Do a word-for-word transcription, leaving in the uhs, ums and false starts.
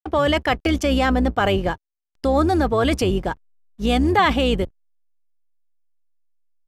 പോലെ കട്ടിൽ ചെയ്യാമെന്ന് പറയുക, തോന്നുന്ന പോലെ ചെയ്യുക. എന്താ ഹേ ഇത്?